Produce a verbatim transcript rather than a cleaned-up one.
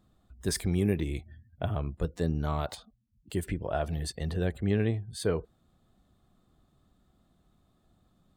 this community, um, but then not give people avenues into that community. So